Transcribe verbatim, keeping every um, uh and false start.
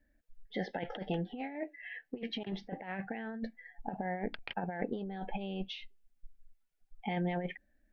Just by clicking here, we've changed the background of our of our email page, and now we've